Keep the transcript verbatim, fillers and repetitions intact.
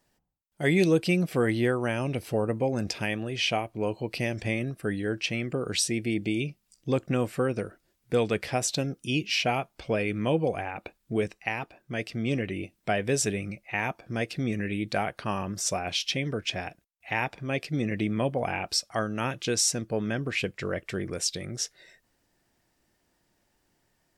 Are you looking for a year-round, affordable, and timely shop local campaign for your chamber or C V B? Look no further. Build a custom Eat, Shop, Play mobile app with App My Community by visiting appmycommunity.com slash chamberchat. App My Community mobile apps are not just simple membership directory listings.